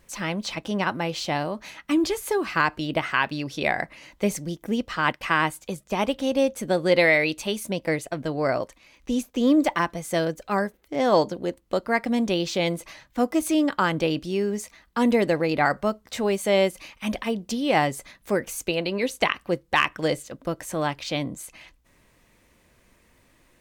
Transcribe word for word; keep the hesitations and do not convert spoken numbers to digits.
Time checking out my show? I'm just so happy to have you here. This weekly podcast is dedicated to the literary tastemakers of the world. These themed episodes are filled with book recommendations, focusing on debuts, under-the-radar book choices, and ideas for expanding your stack with backlist book selections.